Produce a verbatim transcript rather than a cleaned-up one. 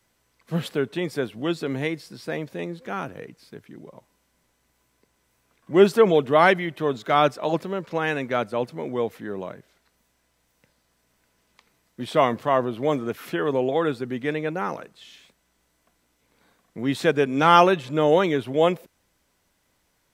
Verse thirteen says, wisdom hates the same things God hates, if you will. Wisdom will drive you towards God's ultimate plan and God's ultimate will for your life. We saw in Proverbs one that the fear of the Lord is the beginning of knowledge. We said that knowledge, knowing, is one thing.